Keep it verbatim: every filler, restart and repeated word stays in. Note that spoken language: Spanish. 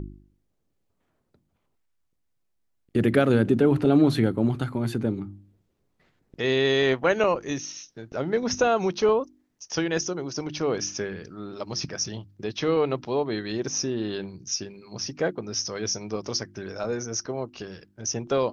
Y Ricardo, ¿y a ti te gusta la música? ¿Cómo estás con ese tema? Eh, bueno, es, a mí me gusta mucho, soy honesto, me gusta mucho este, la música, sí. De hecho, no puedo vivir sin, sin música cuando estoy haciendo otras actividades. Es como que me siento